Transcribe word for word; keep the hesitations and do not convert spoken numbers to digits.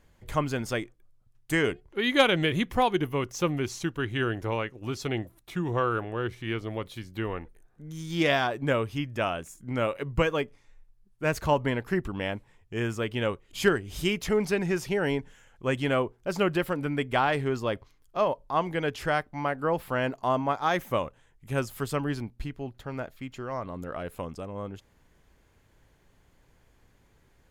comes in, it's like, dude. Well, you got to admit, he probably devotes some of his super hearing to, like, listening to her and where she is and what she's doing. Yeah, no, he does. No, but, like, that's called being a creeper, man. Is, like, you know, sure, he tunes in his hearing. Like, you know, that's no different than the guy who's like, oh, I'm going to track my girlfriend on my iPhone. Because for some reason, people turn that feature on on their iPhones. I don't understand.